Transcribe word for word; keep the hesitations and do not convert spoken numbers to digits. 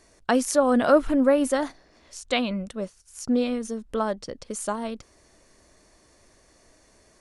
I saw an open razor, stained with smears of blood at his side.